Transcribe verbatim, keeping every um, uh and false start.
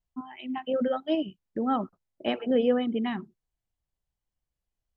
Ờ, em đang yêu đương ấy, đúng không? Em với người yêu em thế nào?